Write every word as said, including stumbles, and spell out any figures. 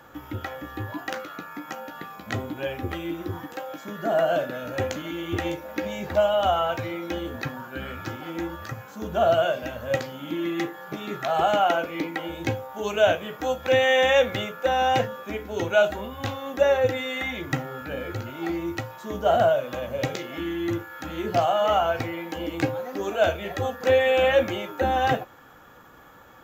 Murali सुधालहरी Biharini Murali सुधालहरी Biharini पुररिपु प्रेमित Tripura Sundari Murali सुधालहरी Biharini पुररिपु प्रेमित